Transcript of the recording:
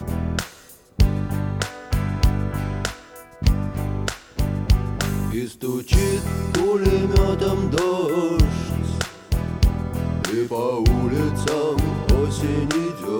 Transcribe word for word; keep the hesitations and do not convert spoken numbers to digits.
И стучит пулеметом дождь, и по улицам осень идет.